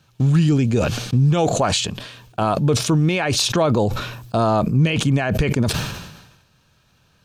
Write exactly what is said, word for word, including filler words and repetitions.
really good, no question. Uh, but for me, I struggle uh, making that pick in the